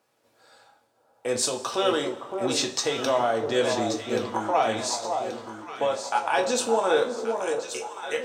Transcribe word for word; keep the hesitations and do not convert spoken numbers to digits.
And so clearly we should take our identity in Christ. But I just want to,